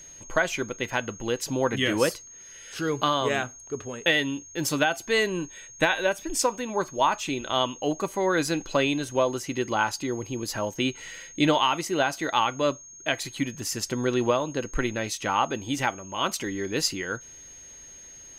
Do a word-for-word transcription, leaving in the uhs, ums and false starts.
pressure, but they've had to blitz more to yes. do it. True. Um, yeah, good point. And and so that's been that that's been something worth watching. Um, Okafor isn't playing as well as he did last year when he was healthy. You know, obviously last year Agba executed the system really well and did a pretty nice job, and he's having a monster year this year.